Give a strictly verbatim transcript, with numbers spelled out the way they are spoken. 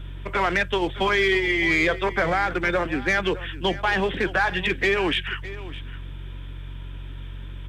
O atropelamento foi atropelado, melhor dizendo, no bairro Cidade de Deus.